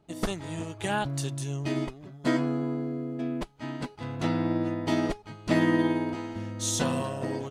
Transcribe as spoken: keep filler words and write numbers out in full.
Anything you got to do. So